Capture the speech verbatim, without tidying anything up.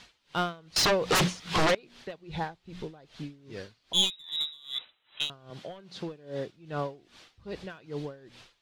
Um, so it's great that we have people like you yeah. on, um, on Twitter, you know, putting out your work,